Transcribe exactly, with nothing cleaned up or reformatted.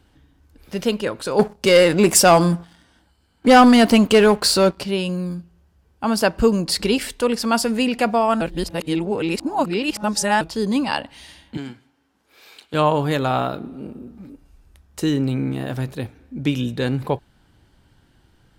Det tänker jag också. Och eh, liksom, ja men jag tänker också kring, ja men så här punktskrift och liksom, alltså vilka barn lyssnar på tidningar. Mm. Ja, och hela tidning, vad heter det, bilden.